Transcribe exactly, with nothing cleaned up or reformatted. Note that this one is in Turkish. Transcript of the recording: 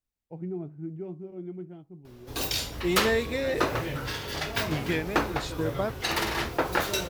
Oynaması, hıncı olsa oynama şansı buluyor. İ N G İ G'nin işte ben